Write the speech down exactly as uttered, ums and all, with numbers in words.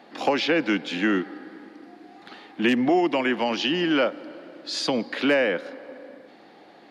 Projet de Dieu. Les mots dans l'Évangile sont clairs.